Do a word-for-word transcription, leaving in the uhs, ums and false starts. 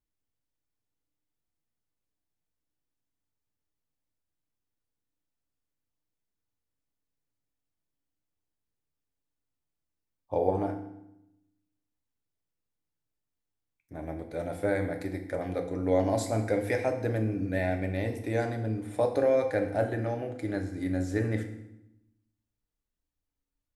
هو انا انا مت... انا فاهم اكيد الكلام ده كله. انا اصلا كان في حد من من عيلتي يعني من فتره كان قال لي ان هو ممكن ينز- ينزلني في